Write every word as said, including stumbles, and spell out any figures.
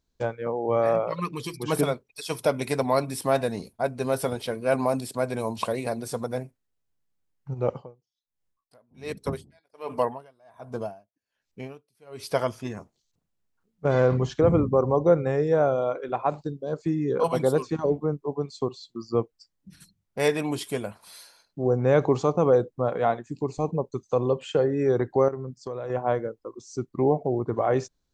يعني هو يعني انت عمرك ما شفت مثلا، مشكله. انت شفت قبل كده مهندس مدني، حد مثلا شغال مهندس مدني ومش خريج هندسه مدني؟ لا خالص. طب ليه؟ طب اشمعنى طب البرمجه اللي اي حد بقى ينط فيها ويشتغل فيها؟ آه، المشكله في البرمجه ان هي الى حد ما في اوبن مجالات سورس. فيها اوبن اوبن سورس بالظبط. هي دي المشكله. وان هي كورساتها بقت ما يعني في كورسات ما بتتطلبش اي ريكويرمنتس ولا اي حاجه، انت بس تروح وتبقى عايز